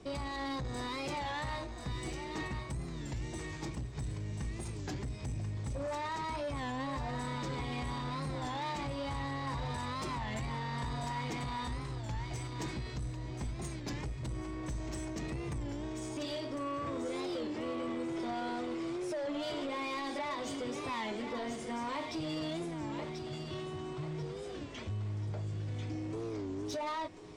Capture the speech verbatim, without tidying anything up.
Aqui, aqui, aqui.